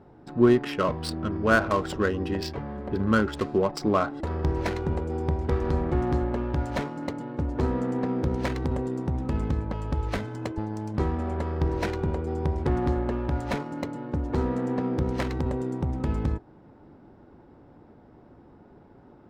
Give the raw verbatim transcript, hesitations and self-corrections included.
workshops and warehouse ranges is most of what's left.